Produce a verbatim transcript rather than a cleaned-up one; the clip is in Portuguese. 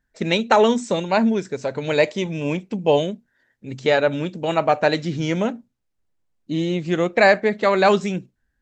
que nem tá lançando mais música, só que é um moleque muito bom, que era muito bom na batalha de rima, e virou trapper, que é o Leozinho.